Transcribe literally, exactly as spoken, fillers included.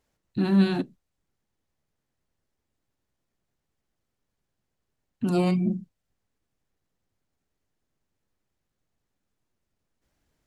امم. ياه.